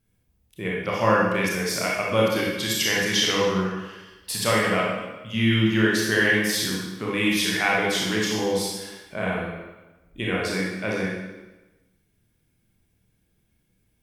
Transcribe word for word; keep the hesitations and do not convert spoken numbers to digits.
you know, the hard business, I, I'd love to just transition over to talking about you, your experience, your beliefs, your habits, your rituals. Um, you know, as a as a